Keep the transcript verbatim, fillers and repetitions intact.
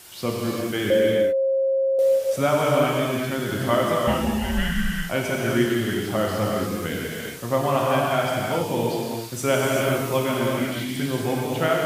subgroup beta. So that way when I need to turn the guitars up, I just have to reach the guitar subgroup beta. Or if I want to high pass the vocals, instead of having to plug on each single vocal track,